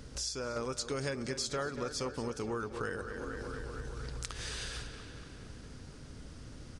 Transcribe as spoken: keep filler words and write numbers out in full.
Let's, uh, let's go ahead and get started. Let's open with a word of prayer.